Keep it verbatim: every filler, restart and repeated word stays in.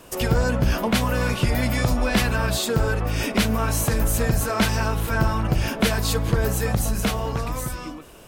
Good, I wanna hear you when I should. In my senses I have found that your presence is all